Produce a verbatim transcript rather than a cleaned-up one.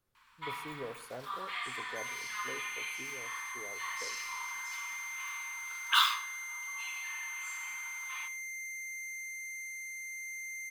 The Senior Center is a gathering place for seniors throughout the day.